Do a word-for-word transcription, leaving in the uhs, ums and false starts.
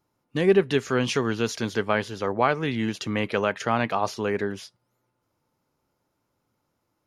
Negative differential resistance devices are widely used to make electronic oscillators.